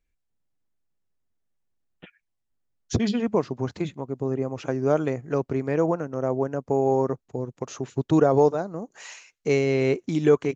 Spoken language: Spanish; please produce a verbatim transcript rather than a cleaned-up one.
Sí, sí, sí, por supuestísimo que podríamos ayudarle. Lo primero, bueno, enhorabuena por, por, por su futura boda, ¿no? Eh, y lo que